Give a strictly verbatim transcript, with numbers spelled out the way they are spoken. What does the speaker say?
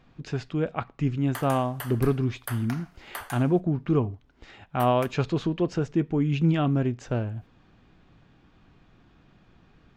cestuje aktivně za dobrodružstvím anebo kulturou. Často jsou to cesty po Jižní Americe,